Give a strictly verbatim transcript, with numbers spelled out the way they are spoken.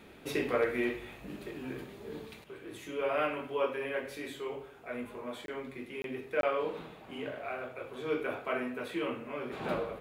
Para que el, el ciudadano pueda tener acceso a la información que tiene el Estado y a, a, al proceso de transparentación, ¿no?, del Estado.